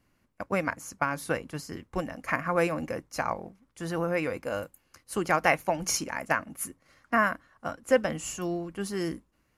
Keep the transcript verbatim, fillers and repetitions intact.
未满十八岁就是不能看，他会用一个胶，就是会会有一个塑胶袋封起来这样子。那呃这本书就是